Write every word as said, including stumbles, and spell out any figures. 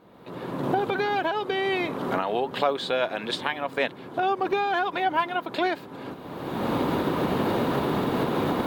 Oh my God, help me! And I walk closer and just hanging off the end. Oh my God, help me, I'm hanging off a cliff.